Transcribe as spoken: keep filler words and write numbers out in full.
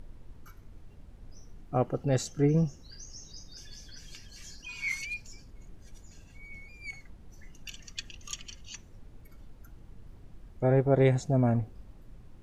Apat na spring. Pare-parehas naman.